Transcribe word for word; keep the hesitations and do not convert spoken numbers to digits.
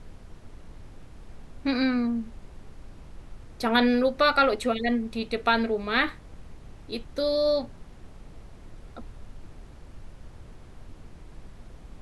Mm-mm. Jangan lupa kalau jualan di depan rumah itu